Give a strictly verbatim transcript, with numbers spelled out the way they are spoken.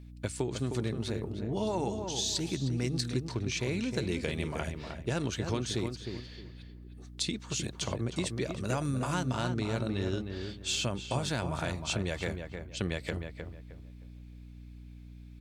at få sådan en fornemmelse af, wow, sikkert et menneskeligt potentiale, der ligger inde i mig. Jeg havde måske kun set ti procent toppen af isbjerget, men der er meget, meget mere dernede, som også er mig, som jeg kan, som jeg kan